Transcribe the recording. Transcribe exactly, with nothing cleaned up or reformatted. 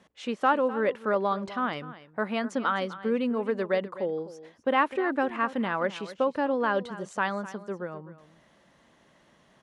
She thought over it for a long time, her handsome eyes brooding over the red coals, but after about half an hour she spoke out aloud to the silence of the room.